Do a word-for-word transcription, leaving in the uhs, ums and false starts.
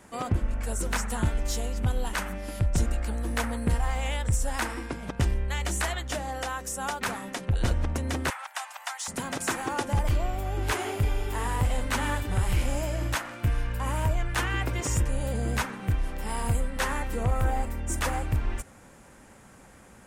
Because it was time to change my life, to become the woman that I am inside. ninety-seven dreadlocks all gone. I looked in the mirror for the first time and saw that, hey, I am not my head, I am not your skin, I am not your expectation.